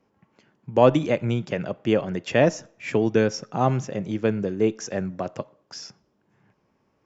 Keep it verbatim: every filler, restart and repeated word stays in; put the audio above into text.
body acne can appear on the chest shoulders arms and even the legs and buttocks